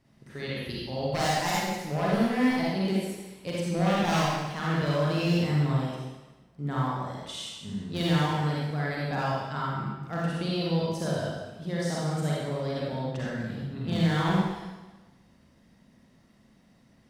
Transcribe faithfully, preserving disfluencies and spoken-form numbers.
creative people, but I think it's more than that. I think it's it's more about accountability and like knowledge, mm-hmm. you know, and like learning about um, or just being able to hear someone's like relatable journey, mm-hmm. you know.